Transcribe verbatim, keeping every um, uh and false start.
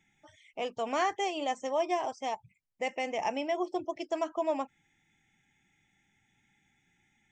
El tomate y la cebolla, o sea, depende. A mí me gusta un poquito más como más